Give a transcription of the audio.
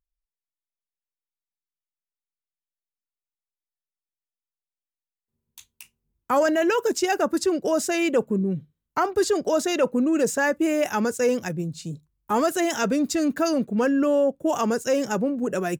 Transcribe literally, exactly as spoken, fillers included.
A wane lokaci aka fi cin ƙosai da kunu? An fi cin ƙosai da kunu da safe a matsayin abinci, a matsayin abincin karin kumallo ko a matsayin abin buɗe baki